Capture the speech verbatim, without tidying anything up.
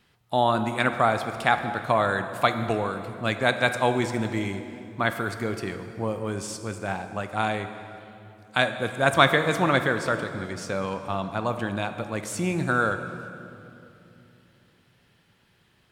on the Enterprise with Captain Picard fighting Borg. Like that that's always going to be my first go-to. What was was that? Like I I that, that's my favorite, that's one of my favorite Star Trek movies. So um, I loved her in that, but like seeing her